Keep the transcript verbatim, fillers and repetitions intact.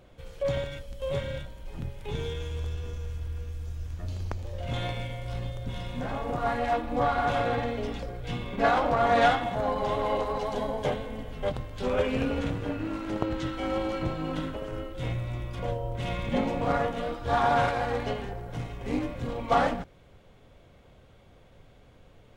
Now I am wise, now I am home for you. You are the light into my